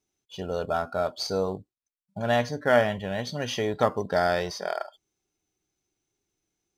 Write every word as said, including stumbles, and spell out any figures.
should load back up. So I'm gonna exit CryEngine. I just want to show you a couple guys uh,